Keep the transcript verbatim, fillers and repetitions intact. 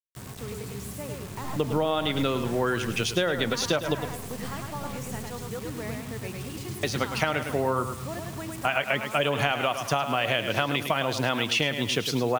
LeBron, even though the Warriors were just there again, but Steph, Le guys have accounted for, I, I, I don't have it off the top of my head, but how many finals and how many championships in the last